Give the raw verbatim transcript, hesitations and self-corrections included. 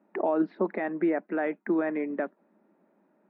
also can be applied to an induct.